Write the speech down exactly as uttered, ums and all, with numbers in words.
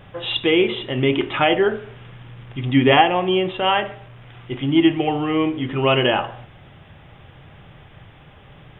space and make it tighter, you can do that on the inside. If you needed more room, you can run it out.